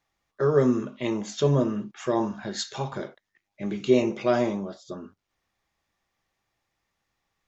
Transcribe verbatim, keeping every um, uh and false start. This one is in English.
Urim and Thummim from his pocket and began playing with them.